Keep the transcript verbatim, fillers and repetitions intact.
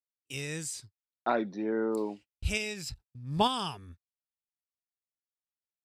is? I do. His mom.